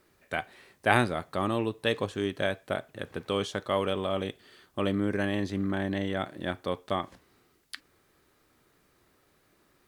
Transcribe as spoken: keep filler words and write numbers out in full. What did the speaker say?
Että tähän saakka on ollut tekosyitä, että, että toissa kaudella oli, oli Myrrän ensimmäinen ja, ja tota,